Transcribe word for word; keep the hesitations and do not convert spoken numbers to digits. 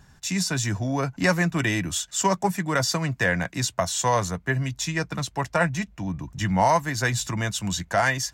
Tiças de rua e aventureiros. Sua configuração interna espaçosa permitia transportar de tudo, de móveis a instrumentos musicais,